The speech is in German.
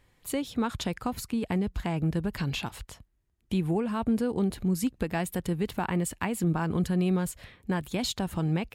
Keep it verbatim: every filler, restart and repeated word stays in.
siebzig macht Tschaikowski eine prägende Bekanntschaft. Die wohlhabende und musikbegeisterte Witwe eines Eisenbahnunternehmers, Nadjezhda von Meck,